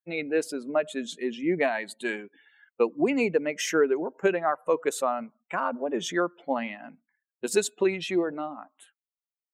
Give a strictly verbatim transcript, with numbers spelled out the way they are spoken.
need this as much as, as you guys do. But we need to make sure that we're putting our focus on, God, what is your plan? Does this please you or not?